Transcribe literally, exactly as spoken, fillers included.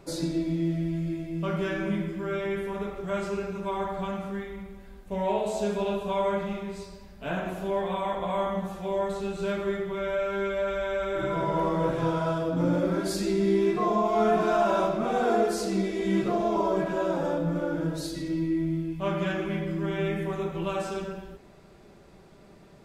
Again we pray for the President of our country, for all civil authorities, and for our armed forces everywhere. Lord have mercy, Lord have mercy, Lord have mercy. Again we pray for the blessed